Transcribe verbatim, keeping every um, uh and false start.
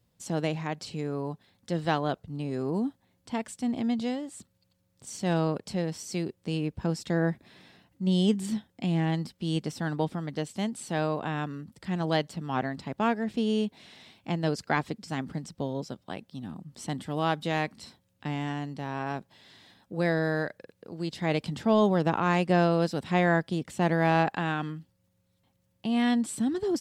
So they had to develop new text and images so to suit the poster needs and be discernible from a distance. So um, kind of led to modern typography and those graphic design principles of like, you know, central object and uh, where we try to control where the eye goes with hierarchy, et cetera. Um, and some of those